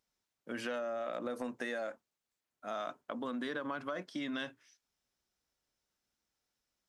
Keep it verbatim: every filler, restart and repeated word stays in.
eu já levantei a, a, a bandeira, mas vai que, né?